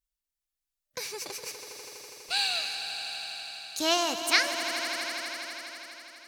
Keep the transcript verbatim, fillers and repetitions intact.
けいちゃん